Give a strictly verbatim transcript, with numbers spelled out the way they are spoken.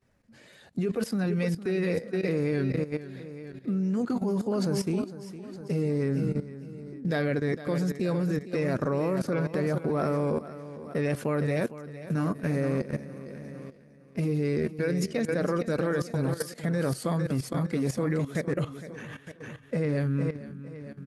Yo personalmente eh, nunca he jugado juegos así. Eh, a ver, de cosas, digamos, de terror, solamente había jugado The four Dead, ¿no? Eh, eh, pero ni siquiera es terror, terror, es como los géneros zombies, ¿no? Que ya se volvió un género. Eh,